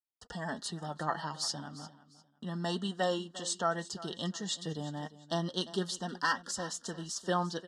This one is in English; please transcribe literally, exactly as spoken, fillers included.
the parents who loved art house cinema. You know, maybe they just started to get interested in it, and it gives them access to these films that